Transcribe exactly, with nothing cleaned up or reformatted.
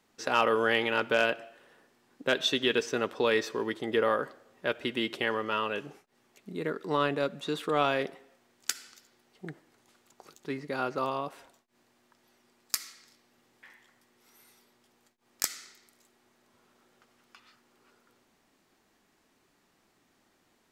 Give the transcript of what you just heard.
this outer ring, and I bet that should get us in a place where we can get our F P V camera mounted. Get it lined up just right. Can clip these guys off.